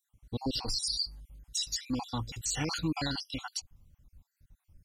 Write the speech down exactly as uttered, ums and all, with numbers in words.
Уус цэцэг маань сайхан байгаад